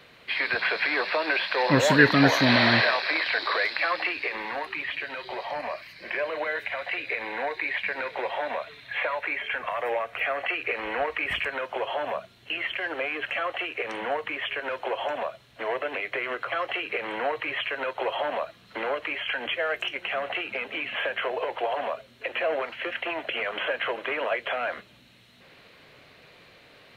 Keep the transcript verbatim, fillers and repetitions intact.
Issued a severe thunderstorm, or severe thunderstorm warning. Southeastern Craig County in northeastern Oklahoma, Delaware County in northeastern Oklahoma, southeastern Ottawa County in northeastern Oklahoma, eastern Mays County in northeastern Oklahoma, northern Adair County in northeastern Oklahoma, northeastern Cherokee County in east central Oklahoma, until one fifteen p m Central Daylight Time.